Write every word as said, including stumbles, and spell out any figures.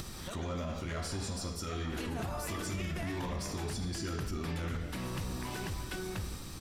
kolena, triasol som sa celý, srdce mi bylo na sto osemdesiat, neviem.